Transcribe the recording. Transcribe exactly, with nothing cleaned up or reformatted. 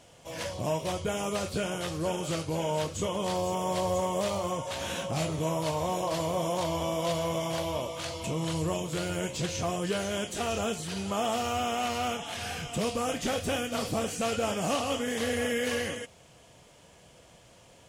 آقا دعوت روز با تو ارباب تو روزه چشای تر از من تو برکت نفس زدن همین